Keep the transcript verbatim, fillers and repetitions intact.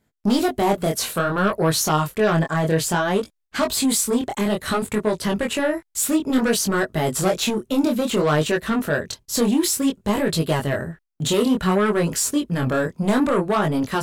Need a bed that's firmer or softer on either side? Helps you sleep at a comfortable temperature? Sleep Number smart beds let you individualize your comfort, so you sleep better together. J D Power ranks Sleep Number number one in customer